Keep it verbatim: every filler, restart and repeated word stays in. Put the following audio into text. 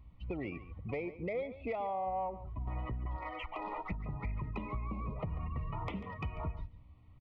three. Vape Nation!